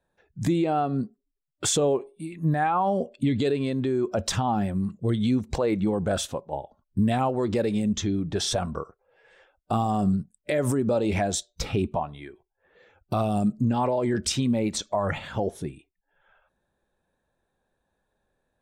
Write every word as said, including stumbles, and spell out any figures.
The um, so now you're getting into a time where you've played your best football. Now we're getting into December. Um, everybody has tape on you. Um, not all your teammates are healthy.